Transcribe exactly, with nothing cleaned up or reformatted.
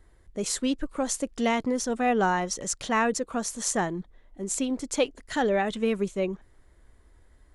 They sweep across the gladness of our lives as clouds across the sun, and seem to take the colour out of everything.